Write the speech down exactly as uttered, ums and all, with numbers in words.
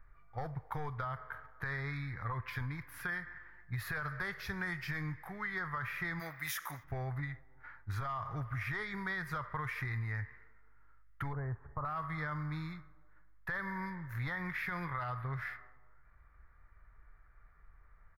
obchodak tej rocznicy i serdecznie dziękuję waszemu biskupowi za uprzejme zaproszenie, które sprawia mi tym większą radość,